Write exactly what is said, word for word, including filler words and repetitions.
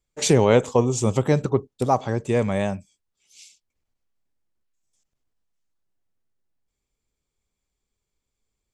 مالكش هوايات خالص؟ انا فاكر انت كنت بتلعب حاجات ياما يعني.